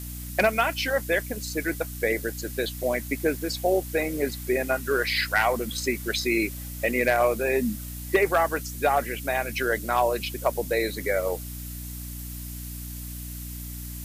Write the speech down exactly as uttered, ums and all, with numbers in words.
And I'm not sure if they're considered the favorites at this point, because this whole thing has been under a shroud of secrecy. And, you know, the Dave Roberts, the Dodgers manager, acknowledged a couple days ago